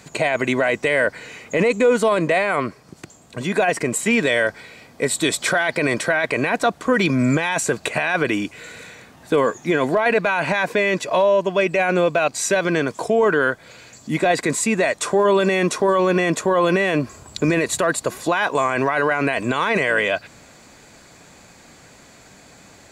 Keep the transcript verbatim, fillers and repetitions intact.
cavity right there. And it goes on down, as you guys can see there, it's just tracking and tracking. That's a pretty massive cavity. So, you know, right about half inch all the way down to about seven and a quarter. You guys can see that twirling in, twirling in, twirling in, and then it starts to flatline right around that nine area.